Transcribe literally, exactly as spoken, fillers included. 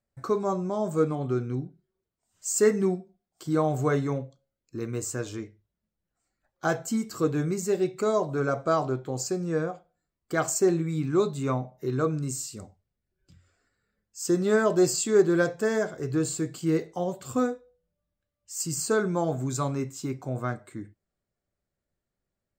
commandement venant de nous, c'est nous qui envoyons les messagers, à titre de miséricorde de la part de ton Seigneur, car c'est lui l'audient et l'omniscient. Seigneur des cieux et de la terre et de ce qui est entre eux, si seulement vous en étiez convaincus.